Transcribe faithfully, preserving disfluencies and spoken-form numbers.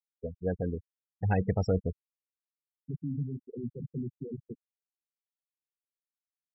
Ya, ya entendí. Ajá, ¿y qué pasó después?